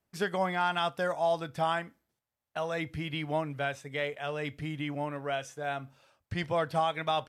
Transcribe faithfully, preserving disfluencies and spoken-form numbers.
Things are going on out there all the time. L A P D won't investigate. L A P D won't arrest them. People are talking about